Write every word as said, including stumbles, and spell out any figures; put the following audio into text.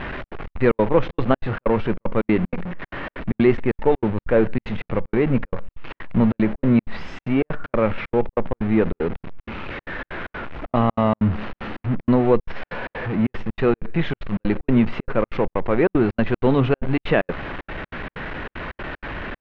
Первый вопрос, что значит хороший проповедник? Библейские школы выпускают тысячи проповедников, но далеко не все хорошо проповедуют. А, ну вот, если человек пишет, что далеко не все хорошо проповедуют, значит он уже отличает.